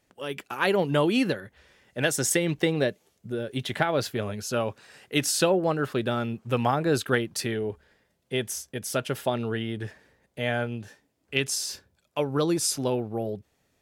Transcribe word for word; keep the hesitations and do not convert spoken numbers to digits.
like, I don't know either. And that's the same thing that the Ichikawa's feeling. So it's so wonderfully done. The manga is great too. It's it's such a fun read, and it's a really slow roll.